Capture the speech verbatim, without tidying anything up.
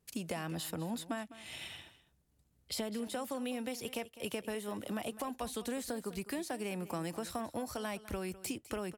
die dames van ons. Maar zij doen zoveel meer hun best. Ik heb, ik heb heus wel, maar ik kwam pas tot rust dat ik op die kunstacademie kwam. Ik was gewoon ongelijk projectiel,